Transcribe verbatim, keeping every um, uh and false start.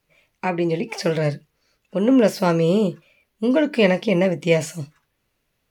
அப்படின்னு சொல்லி சொல்கிறாரு. ஒன்றும் இல்லை சுவாமி, உங்களுக்கு எனக்கு என்ன வித்தியாசம்?